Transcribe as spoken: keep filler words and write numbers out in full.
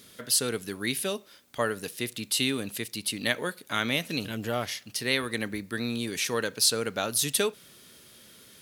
Episode of The Refill, part of the fifty-two and fifty-two Network. I'm Anthony. And I'm Josh. And today we're going to be bringing you a short episode about Zootopia.